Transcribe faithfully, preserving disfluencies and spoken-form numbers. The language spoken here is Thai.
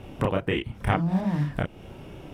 ปกติครับ